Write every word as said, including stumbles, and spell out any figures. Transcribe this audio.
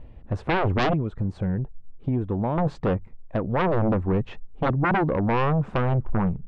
As far as writing was concerned, he used a long stick, at one end of which he had whittled a long, fine point.